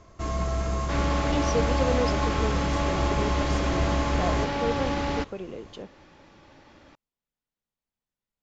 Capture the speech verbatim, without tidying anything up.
In seguito venne usato come sistema per uniforsi militari e poi bandito fuori legge.